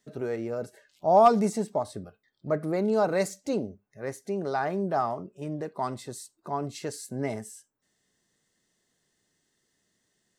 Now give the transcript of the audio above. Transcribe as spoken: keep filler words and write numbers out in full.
through your ears. All this is possible. But when you are resting, resting, lying down in the conscious consciousness,